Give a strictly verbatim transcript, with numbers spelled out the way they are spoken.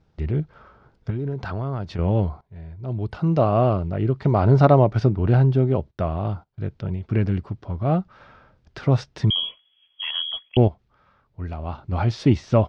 여기는 당황하죠. 예, 나 못한다. 나 이렇게 많은 사람 앞에서 노래한 적이 없다. 그랬더니 브래들리 쿠퍼가 트러스트 미 올라와. 너 할 수 있어.